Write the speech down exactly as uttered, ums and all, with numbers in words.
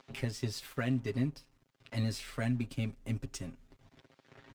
because his friend didn't, and his friend became impotent.